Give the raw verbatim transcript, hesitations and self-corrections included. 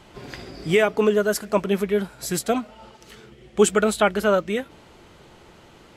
ये आपको मिल जाता है इसका company fitted system, push button start के साथ आती है।